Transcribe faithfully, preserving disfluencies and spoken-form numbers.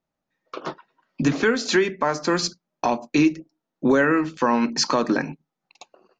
The first three pastors of it were from Scotland.